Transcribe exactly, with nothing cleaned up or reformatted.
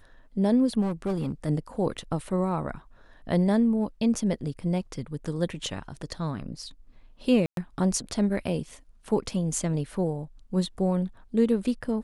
None was more brilliant than the court of Ferrara, and none more intimately connected with the literature of the times. Here, on September eighth, fourteen seventy-four, was born Ludovico